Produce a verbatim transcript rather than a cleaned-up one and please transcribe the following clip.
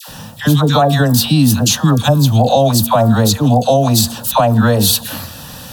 Here's what God guarantees, that true repentance will always find grace. It will always find grace.